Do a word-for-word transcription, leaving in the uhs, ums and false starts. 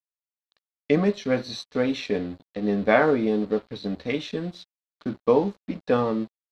Image registration and invariant representations could both be done